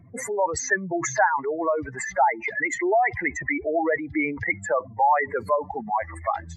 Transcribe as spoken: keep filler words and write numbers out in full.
awful lot of cymbal sound all over the stage, and it's likely to be already being picked up by the vocal microphones.